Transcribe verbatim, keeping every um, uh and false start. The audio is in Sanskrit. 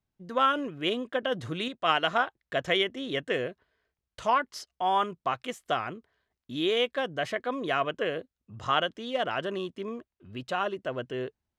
विद्वान् वेङ्कटधुलीपालः कथयति यत् थाट्स् आन् पाकिस्तान् एकदशकं यावत् भारतीयराजनीतिं विचालितवत्।